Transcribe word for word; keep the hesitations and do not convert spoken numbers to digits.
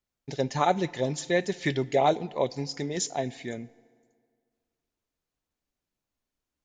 und rentable Grenzwerte für legal und ordnungsgemäß einführen.